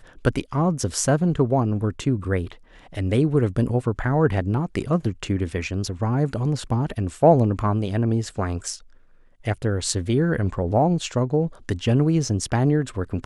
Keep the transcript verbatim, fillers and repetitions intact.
but the odds of seven to one were too great, and they would have been overpowered had not the other two divisions arrived on the spot and fallen upon the enemy's flanks. After a severe and prolonged struggle, the Genoese and Spaniards were completely